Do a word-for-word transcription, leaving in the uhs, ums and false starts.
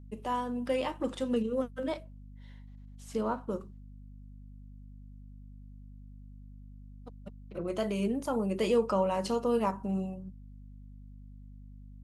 người ta gây áp lực cho mình luôn đấy, siêu áp lực. Kiểu người ta đến xong rồi người ta yêu cầu là cho tôi gặp